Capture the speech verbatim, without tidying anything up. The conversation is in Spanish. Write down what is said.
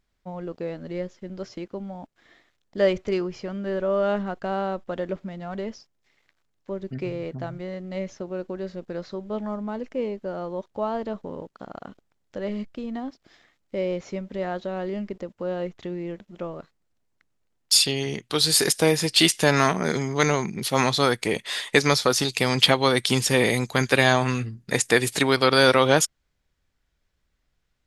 como lo que vendría siendo así como la distribución de drogas acá para los menores, porque Ujú. también es súper curioso, pero súper normal que cada dos cuadras o cada tres esquinas eh, siempre haya alguien que te pueda distribuir drogas. Sí, pues es- está ese chiste, ¿no? Eh, Bueno, famoso de que es más fácil que un chavo de quince encuentre a un este distribuidor de drogas